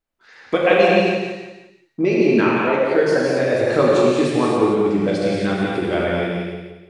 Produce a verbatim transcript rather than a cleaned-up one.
But I mean, maybe not, right, Chris? I mean, as a coach, you just want to go with your best team. You're not thinking about anything.